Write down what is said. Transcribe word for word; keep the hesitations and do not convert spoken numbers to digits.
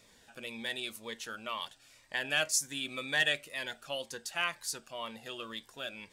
happening, many of which are not. And that's the mimetic and occult attacks upon Hillary Clinton